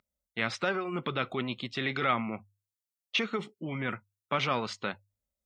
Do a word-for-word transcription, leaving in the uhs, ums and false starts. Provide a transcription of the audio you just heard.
и оставил на подоконнике телеграмму: «Чехов умер. Пожалуйста».